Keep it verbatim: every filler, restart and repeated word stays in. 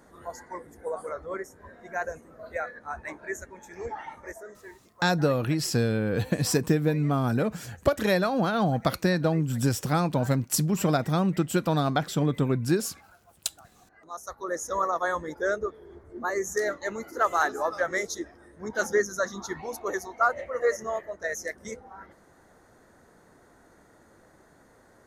do nosso corpo de colaboradores que garantem que a, a, a empresa continue prestando serviço. Adoré ce, cet événement-là. Pas très long, hein? On partait donc du dix trente, on fait un petit bout sur la trente, tout de suite on embarque sur l'autoroute dix. Nossa coleção ela vai aumentando, mas é, é muito trabalho. Obviamente, muitas vezes a gente busca o resultado e por vezes não acontece. Aqui